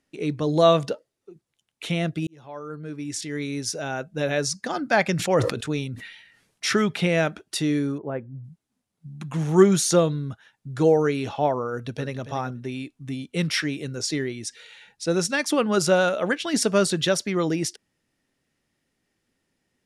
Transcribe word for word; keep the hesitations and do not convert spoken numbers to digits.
a beloved campy horror movie series uh, that has gone back and forth between true camp to like gruesome, gory horror, depending upon the, the entry in the series. So this next one was uh, originally supposed to just be released